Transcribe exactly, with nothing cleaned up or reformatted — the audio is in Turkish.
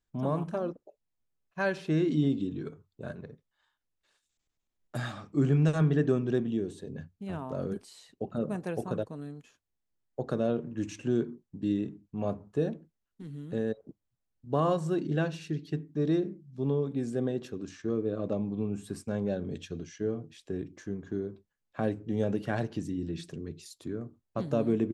Mantar Tamam. da her şeye iyi geliyor. Yani ölümden bile döndürebiliyor seni. Hatta Ya öyle hiç o çok kadar o enteresan bir kadar konuymuş. o kadar güçlü bir madde. Hı hı. Ee, Bazı ilaç şirketleri bunu gizlemeye çalışıyor ve adam bunun üstesinden gelmeye çalışıyor. İşte çünkü her dünyadaki herkesi iyileştirmek istiyor. Hı Hatta hı. böyle